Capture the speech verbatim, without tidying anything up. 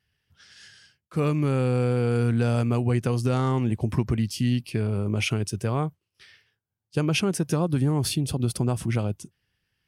comme euh, la White House Down, les complots politiques, euh, machin, et cetera. Tiens, machin, et cetera devient aussi une sorte de standard, faut que j'arrête.